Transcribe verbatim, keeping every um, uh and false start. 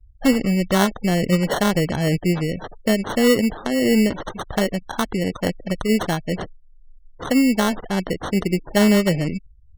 put it in a dark note and decided I would do this, but so entirely missed his put a popular clip at a police office. Some vast object seemed to be thrown over him.